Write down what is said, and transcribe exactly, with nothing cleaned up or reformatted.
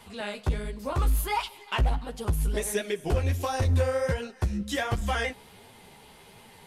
Like you're in Roma say, I got my just me say me bonafide girl, can't find